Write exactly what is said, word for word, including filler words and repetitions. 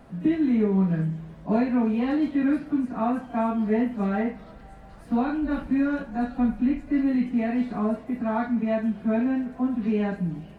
Billionen Euro jährliche Rüstungsausgaben weltweit sorgen dafür, dass Konflikte militärisch ausgetragen werden können und werden.